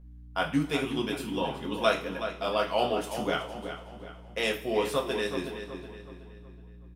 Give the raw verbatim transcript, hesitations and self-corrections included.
I do think it was a little bit too long. It was like an, uh, like almost two hours. And for something that is